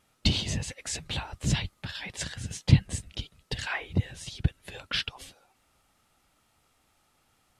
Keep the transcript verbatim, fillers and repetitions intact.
Dieses Exemplar zeigt bereits Resistenzen gegen drei der sieben Wirkstoffe.